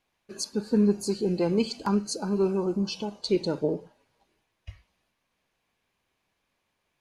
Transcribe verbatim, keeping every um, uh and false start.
Der Sitz befindet sich in der nicht amtsangehörigen Stadt Teterow.